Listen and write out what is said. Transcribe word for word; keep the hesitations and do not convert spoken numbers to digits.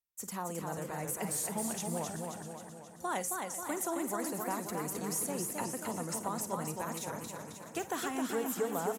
Italian leather bags, and so much more. Plus, Quince only works with factories that use safe, ethical, and responsible manufacturing. Get the high-end goods you love